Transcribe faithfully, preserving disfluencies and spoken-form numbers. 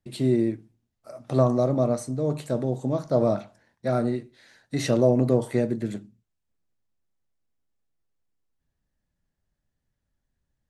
ki planlarım arasında o kitabı okumak da var. Yani inşallah onu da okuyabilirim.